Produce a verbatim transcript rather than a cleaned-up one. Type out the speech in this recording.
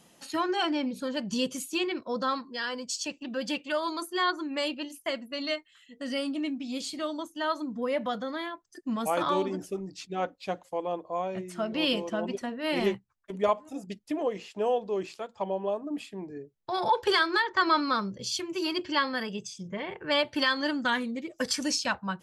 Porsiyon da önemli. Sonuçta diyetisyenim. Odam yani çiçekli böcekli olması lazım. Meyveli sebzeli renginin bir yeşil olması lazım. Boya badana yaptık. Masa Ay doğru, aldık. insanın içine atacak falan. E, Ay o tabii doğru. tabii Onu tabii. ele yaptınız, bitti mi o iş? Ne oldu o işler? Tamamlandı mı şimdi? O, o planlar tamamlandı. Şimdi yeni planlara geçildi ve planlarım dahilinde bir açılış yapmak